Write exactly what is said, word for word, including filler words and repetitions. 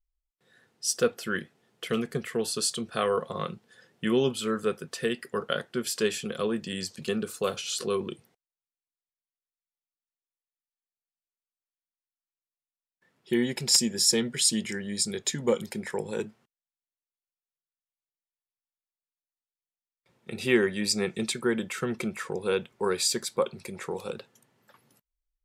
Step three. Turn the control system power on. You will observe that the take or active station L E Ds begin to flash slowly. Here you can see the same procedure using a two-button control head, and here using an integrated trim control head or a six-button control head.